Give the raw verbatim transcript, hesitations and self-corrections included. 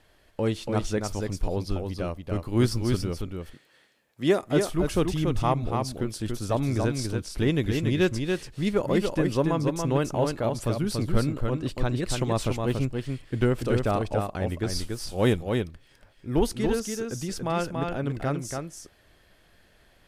euch nach, euch sechs, nach Wochen sechs Wochen Pause, Pause wieder, wieder begrüßen, begrüßen zu, dürfen. zu dürfen. Wir als Flugschau-Team haben uns künstlich zusammengesetzt und Pläne geschmiedet, wie wir euch den Sommer mit neuen Ausgaben versüßen können. Und ich kann jetzt schon mal versprechen, ihr dürft euch da auf einiges freuen. Los geht es diesmal mit einem ganz